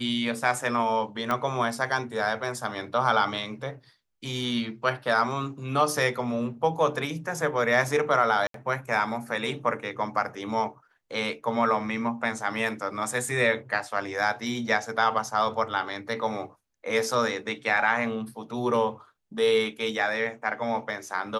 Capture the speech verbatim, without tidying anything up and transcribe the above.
y, o sea, se nos vino como esa cantidad de pensamientos a la mente y pues quedamos, no sé, como un poco tristes, se podría decir, pero a la vez pues quedamos felices porque compartimos eh, como los mismos pensamientos. No sé si de casualidad a ti ya se te ha pasado por la mente como eso de, de qué harás en un futuro, de que ya debes estar como pensando